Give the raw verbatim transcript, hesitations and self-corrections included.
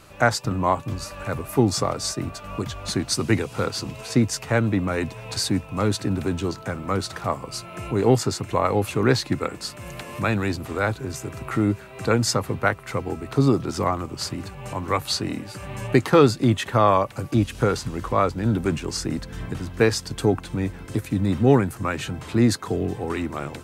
Aston Martins have a full-size seat, which suits the bigger person. Seats can be made to suit most individuals and most cars. We also supply offshore rescue boats. The main reason for that is that the crew don't suffer back trouble because of the design of the seat on rough seas. Because each car and each person requires an individual seat, it is best to talk to me. If you need more information, please call or email.